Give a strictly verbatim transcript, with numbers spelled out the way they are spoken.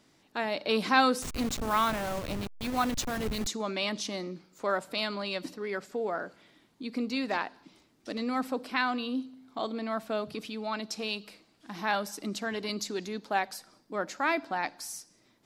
uh, a house in Toronto, and if you want to turn it into a mansion for a family of three or four, you can do that. But in Norfolk County, Haldimand Norfolk, if you want to take a house and turn it into a duplex or a triplex,